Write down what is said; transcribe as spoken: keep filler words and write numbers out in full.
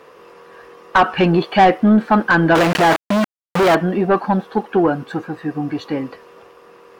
Abhängigkeiten von anderen Klassen werden über Konstruktoren zur Verfügung gestellt.